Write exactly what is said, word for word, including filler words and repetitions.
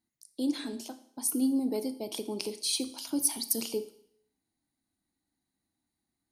Энэ хандлага бас нийгмийн бодит байдлыг үнэлэх жишиг болох үс харьцуулъя.